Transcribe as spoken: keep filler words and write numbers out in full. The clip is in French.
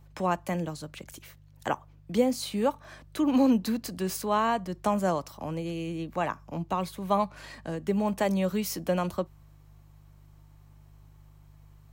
pour atteindre leurs objectifs. Alors, bien sûr, tout le monde doute de soi de temps à autre. On est, voilà, on parle souvent euh, des montagnes russes d'un entrepreneur.